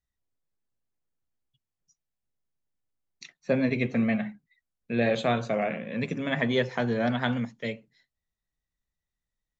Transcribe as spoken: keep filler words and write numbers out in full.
استنى نتيجة المنح لشهر سبعة. نتيجة المنح دي هتحدد أنا هل أنا محتاج